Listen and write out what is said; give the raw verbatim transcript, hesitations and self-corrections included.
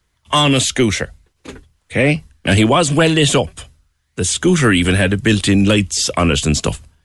on a scooter. Okay? Now, he was well lit up. The scooter even had a built-in lights on it and stuff.